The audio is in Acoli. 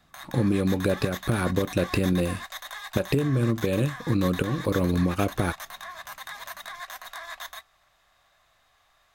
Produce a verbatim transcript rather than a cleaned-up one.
omiyo mugati apar bot latine. Latin meno bene onodong oromo mwaka apar.